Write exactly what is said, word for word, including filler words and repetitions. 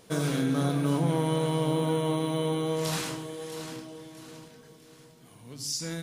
منو حسین